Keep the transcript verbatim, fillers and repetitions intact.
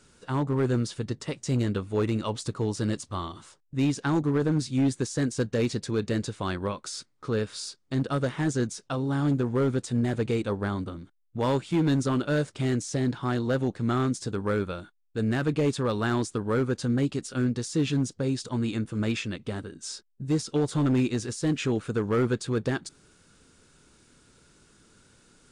Algorithms for detecting and avoiding obstacles in its path. These algorithms use the sensor data to identify rocks, cliffs, and other hazards, allowing the rover to navigate around them. While humans on Earth can send high-level commands to the rover, the navigator allows the rover to make its own decisions based on the information it gathers. This autonomy is essential for the rover to adapt